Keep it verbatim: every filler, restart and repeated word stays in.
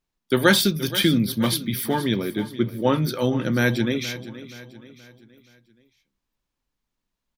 The rest of the tunes must be formulated with one's own imagination.